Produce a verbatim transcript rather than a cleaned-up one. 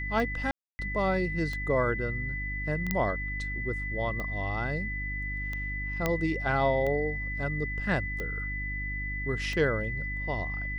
I passed by his garden and marked with one eye how the owl and the panther were sharing a pie.